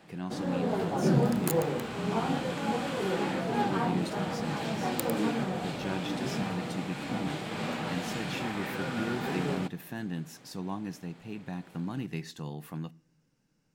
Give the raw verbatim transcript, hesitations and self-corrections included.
It can also mean that some people used in the sentence. The judge decided to become and said she would forgive the young defendants so long as they paid back the money they stole from the